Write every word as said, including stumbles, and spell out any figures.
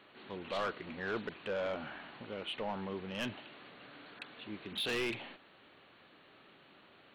A little dark in here, but uh, we've got a storm moving in. So you can see